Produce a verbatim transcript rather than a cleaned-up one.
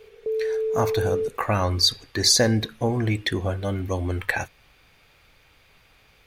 After her the crowns would descend only to her non-Roman Catholic.